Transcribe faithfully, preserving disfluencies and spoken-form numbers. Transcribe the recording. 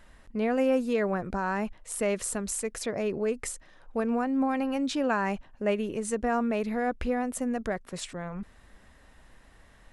Nearly a year went by, save some six or eight weeks, when one morning in July Lady Isabel made her appearance in the breakfast-room.